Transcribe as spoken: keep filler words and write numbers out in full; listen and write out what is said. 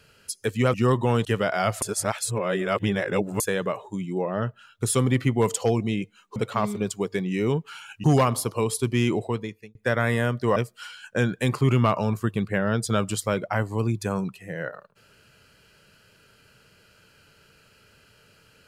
If you have, you're going to give an F to Sasua, you know, I mean, that will say about who you are. Because so many people have told me the confidence mm-hmm. within you, who I'm supposed to be, or who they think that I am through life, and including my own freaking parents. And I'm just like, I really don't care.